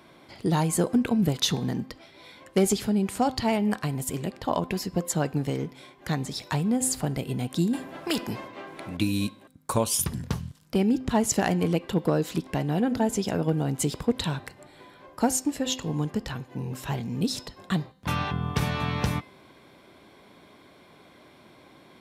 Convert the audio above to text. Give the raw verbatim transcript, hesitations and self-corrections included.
Leise und umweltschonend. Wer sich von den Vorteilen eines Elektroautos überzeugen will, kann sich eines von der Energie mieten. Die Kosten. Der Mietpreis für einen Elektro-Golf liegt bei neununddreißig Euro neunzig pro Tag. Kosten für Strom und Betanken fallen nicht an.